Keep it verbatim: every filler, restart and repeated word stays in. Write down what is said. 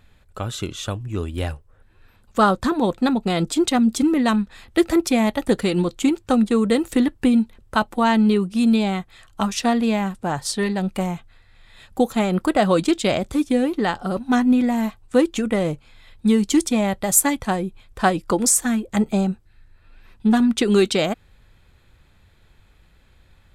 có sự sống dồi dào. Vào tháng một năm một nghìn chín trăm chín mươi lăm, Đức Thánh Cha đã thực hiện một chuyến tông du đến Philippines, Papua New Guinea, Australia và Sri Lanka. Cuộc hẹn của Đại hội Giới Trẻ Thế Giới là ở Manila với chủ đề Như Chúa Cha đã sai Thầy, Thầy cũng sai anh em. Năm triệu người trẻ